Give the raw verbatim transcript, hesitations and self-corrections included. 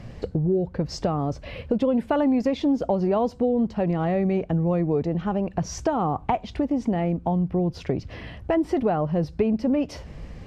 Walk of Stars. He'll join fellow musicians Ozzy Osbourne, Tony Iommi and Roy Wood in having a star etched with his name on Broad Street. Ben Sidwell has been to meet